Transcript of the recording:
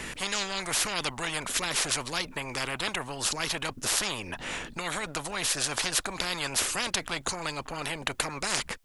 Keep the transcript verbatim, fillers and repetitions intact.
He no longer saw the brilliant flashes of lightning that at intervals lighted up the scene, nor heard the voices of his companions frantically calling upon him to come back.